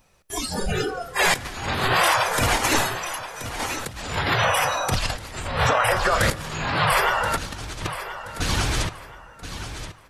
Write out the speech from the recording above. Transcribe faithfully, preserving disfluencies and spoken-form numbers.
Target coming.